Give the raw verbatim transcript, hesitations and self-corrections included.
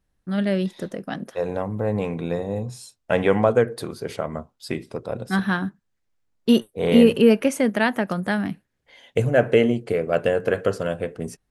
No la he visto, te cuento. El nombre en inglés. And Your Mother Too se llama. Sí, total, así. Ajá. ¿Y, y, Eh, y de qué se trata? Contame. es una peli que va a tener tres personajes principales.